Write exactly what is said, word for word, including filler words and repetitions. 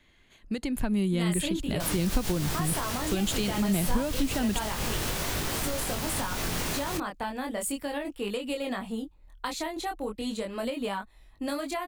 mit dem familiären Geschichtenerzählen verbunden. So entstehen immer mehr Hörbücher mit सहसा ज्या मातांना लसीकरण केले गेले नाही अशांच्या पोटी जन्मलेल्या नवजात